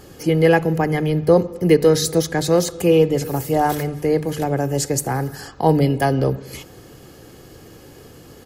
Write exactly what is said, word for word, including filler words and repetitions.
el acompañamiento de todos estos casos que desgraciadamente pues la verdad es que están aumentando.